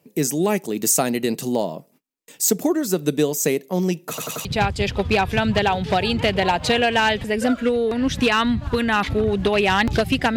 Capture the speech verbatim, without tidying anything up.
is likely to sign it into law. Supporters of the bill say it only ce acești copii aflăm de la un părinte, de la celălalt. De exemplu, nu știam până cu doi ani că fiica